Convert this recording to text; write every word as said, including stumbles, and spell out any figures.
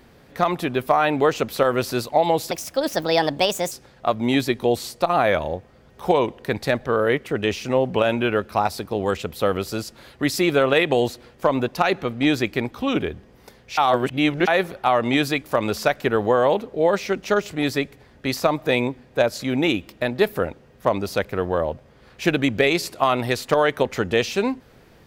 come to define worship services almost exclusively on the basis of musical style. Quote, contemporary, traditional, blended, or classical worship services receive their labels from the type of music included. Shall we derive our music from the secular world, or should church music be something that's unique and different from the secular world? Should it be based on historical tradition